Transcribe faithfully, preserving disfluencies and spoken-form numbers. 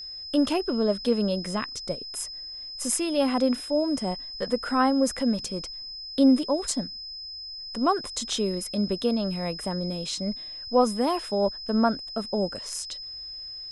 Incapable of giving exact dates, Cecilia had informed her that the crime was committed in the autumn. The month to choose in beginning her examination was therefore the month of August.